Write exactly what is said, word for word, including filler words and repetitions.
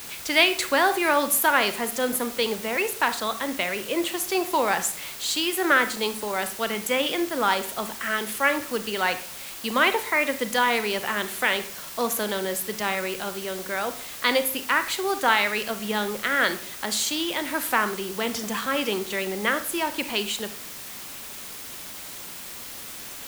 Today, twelve-year-old Sive has done something very special and very interesting for us. She's imagining for us what a day in the life of Anne Frank would be like. You might have heard of the Diary of Anne Frank, also known as the Diary of a Young Girl, and it's the actual diary of young Anne, as she and her family went into hiding during the Nazi occupation of